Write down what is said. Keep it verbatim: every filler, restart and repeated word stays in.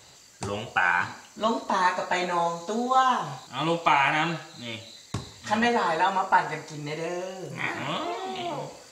ลงป่าลงป่ากับไปนองตัวเอาลงป่านั้นนี่ขั้นได้หลายแล้วมาปั่นกันกินเด้อ